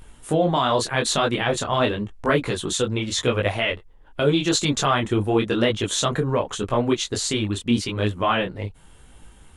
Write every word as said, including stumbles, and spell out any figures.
Four miles outside the outer island, breakers were suddenly discovered ahead, only just in time to avoid the ledge of sunken rocks upon which the sea was beating most violently.